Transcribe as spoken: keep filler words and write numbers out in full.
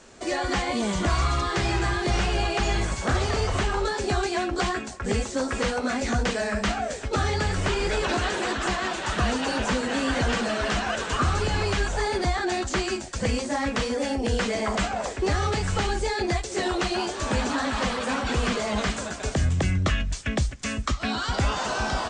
Yeah. I need someone, you're young blood. Please fulfill my hunger. Mindless city was attacked. I need to be younger. All your youth and energy, please, I really need it. Now expose your neck to me. With my hands, I'll beat it.